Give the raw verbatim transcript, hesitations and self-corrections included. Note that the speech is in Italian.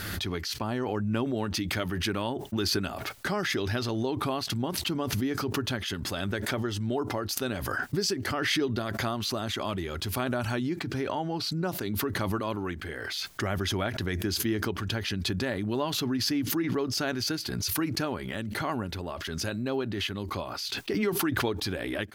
To expire or no warranty coverage at all? Listen up. CarShield has a low-cost month-to-month vehicle protection plan that covers more parts than ever. Visit carshield.com slash audio to find out how you could pay almost nothing for covered auto repairs. Drivers who activate this vehicle protection today will also receive free roadside assistance, free towing, and car rental options at no additional cost. Get your free quote today at